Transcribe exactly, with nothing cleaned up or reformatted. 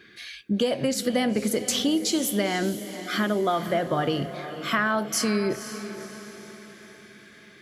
Get this for them because it teaches them how to love their body, how to